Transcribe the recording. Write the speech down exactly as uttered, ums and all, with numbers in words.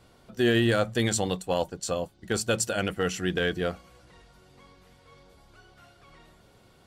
The uh, thing is on the twelfth itself, because that's the anniversary date, yeah.